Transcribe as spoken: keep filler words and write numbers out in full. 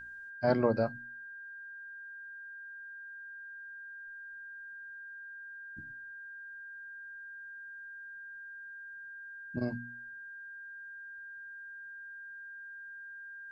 حلو ده. مم.